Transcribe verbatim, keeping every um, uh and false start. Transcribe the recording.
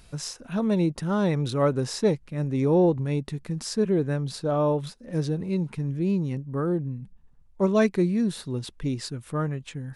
How many times are the sick and the old made to consider themselves as an inconvenient burden, or like a useless piece of furniture?